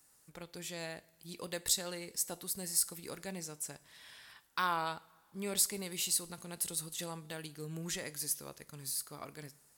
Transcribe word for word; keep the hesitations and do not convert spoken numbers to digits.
protože jí odepřeli status neziskové organizace. A Newyorský nejvyšší soud nakonec rozhodl, že Lambda Legal může existovat jako nezisková organizace.